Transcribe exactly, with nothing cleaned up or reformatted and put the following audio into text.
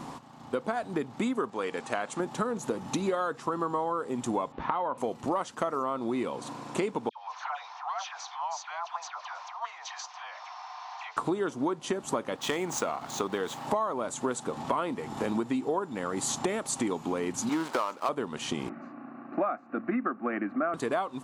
The patented beaver blade attachment turns the D R trimmer mower into a powerful brush cutter on wheels, capable of cutting brush and small saplings up to three inches thick. It clears wood chips like a chainsaw, so there's far less risk of binding than with the ordinary stamp steel blades used on other machines. Plus, the beaver blade is mounted out in